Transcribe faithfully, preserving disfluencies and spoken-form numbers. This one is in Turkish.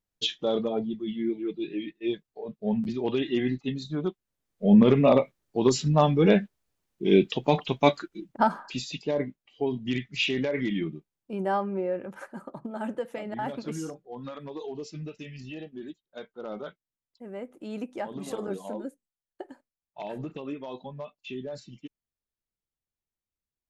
Işıklar dağ gibi yığılıyordu. Ev, ev, on, biz odayı evini temizliyorduk. Onların ara- odasından böyle e, topak topak e, Ah, pislikler, toz birikmiş şeyler geliyordu. inanmıyorum. Onlar da Ya bir gün fenaymış. hatırlıyorum, onların oda, odasını da temizleyelim dedik hep beraber. Evet, iyilik Halı yapmış vardı. Al, olursunuz. aldık halıyı balkondan şeyden silkeledik.